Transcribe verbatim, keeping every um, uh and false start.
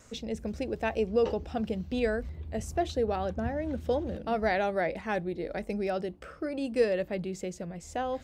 is complete without a local pumpkin beer, especially while admiring the full moon. All right, all right, how'd we do? I think we all did pretty good if I do say so myself.